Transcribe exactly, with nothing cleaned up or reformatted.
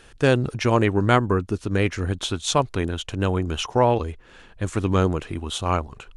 Then Johnny remembered that the Major had said something as to knowing Miss Crawley, and for the moment he was silent.